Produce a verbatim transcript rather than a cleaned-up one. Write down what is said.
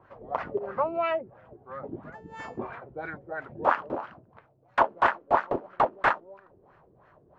No way. Right. Better than trying to block.